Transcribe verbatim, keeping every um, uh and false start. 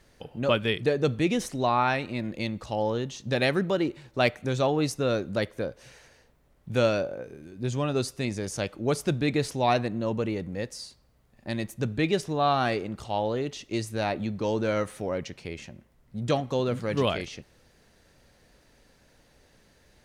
No, but they, the the biggest lie in, in college that everybody like, there's always the like the the there's one of those things that's like, what's the biggest lie that nobody admits? And it's the biggest lie in college is that you go there for education. You don't go there for education. Right.